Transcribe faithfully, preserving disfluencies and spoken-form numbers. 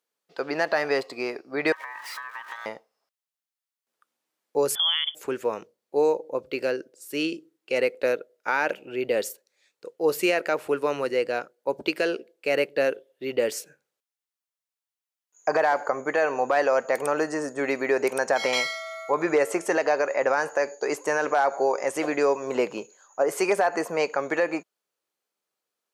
तो बिना time waste किए video O full form, O optical, C character, are readers. तो ओ सी आर का फुल फॉर्म हो जाएगा ऑप्टिकल कैरेक्टर रीडर्स। अगर आप कंप्यूटर, मोबाइल और टेक्नोलॉजी से जुड़ी वीडियो देखना चाहते हैं, वो भी बेसिक से लगाकर एडवांस तक, तो इस चैनल पर आपको ऐसी वीडियो मिलेगी। और इसी के साथ इसमें कंप्यूटर की